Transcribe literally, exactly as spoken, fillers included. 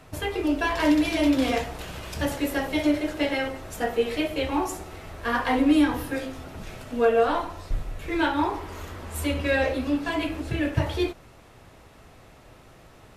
C'est pour ça qu'ils ne vont pas allumer la lumière, parce que ça fait, ça fait référence à allumer un feu. Ou alors, plus marrant, c'est qu'ils ne vont pas découper le papier.